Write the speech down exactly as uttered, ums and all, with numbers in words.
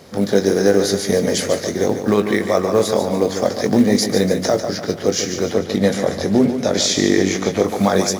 punctele de vedere o să fie meci foarte greu. Lotul e valoros, au un lot foarte bun, experimentat, cu jucători și jucători tineri foarte buni, dar și jucători cu mare experiență.